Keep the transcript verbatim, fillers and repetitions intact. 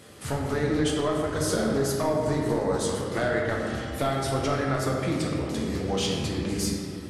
From the English to Africa service of the Voice of America, thanks for joining us on Peter County in Washington, D C